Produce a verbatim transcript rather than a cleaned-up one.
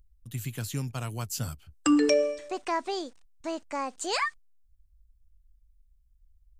Notificación para WhatsApp. Pikachu, Pikachu.